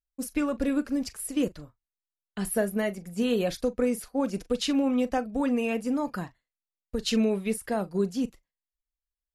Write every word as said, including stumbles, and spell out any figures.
Успела привыкнуть к свету. Осознать, где я, что происходит, почему мне так больно и одиноко, почему в висках гудит.